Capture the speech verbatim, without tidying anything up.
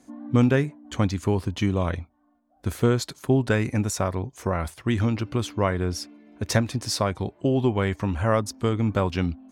Monday, twenty-fourth of July, the first full day in the saddle for our three hundred plus riders attempting to cycle all the way from Heradsbergen, Belgium